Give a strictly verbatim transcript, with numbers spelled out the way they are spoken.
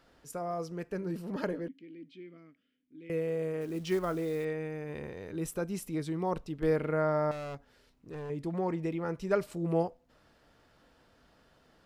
stava smettendo di fumare perché leggeva le, leggeva le, le statistiche sui morti per uh, eh, i tumori derivanti dal fumo.